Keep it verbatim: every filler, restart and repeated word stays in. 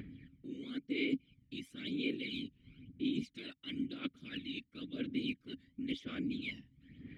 ते ईसाइयें लेई ईस्टर अंडा खाली कबर दी इक नशानी ऐ।